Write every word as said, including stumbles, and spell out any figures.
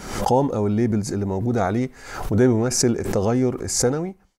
الارقام او الليبلز اللي موجوده عليه، وده بيمثل التغير السنوي.